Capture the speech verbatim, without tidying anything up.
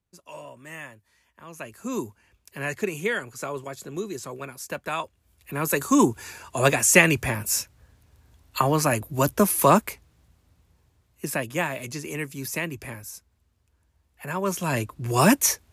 Oh, man. I was like, who? And I couldn't hear him because I was watching the movie. So I went out, stepped out, and I was like, who? Oh, I got Sandy Pants. I was like, what the fuck? It's like, yeah, I just interviewed Sandy Pants. And I was like, what?